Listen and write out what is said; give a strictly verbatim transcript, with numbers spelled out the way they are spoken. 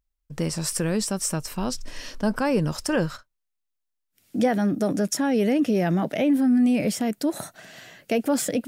desastreus, dat staat vast, dan kan je nog terug. Ja, dan, dan, dat zou je denken, ja. Maar op een of andere manier is zij toch... Kijk, ik was, ik,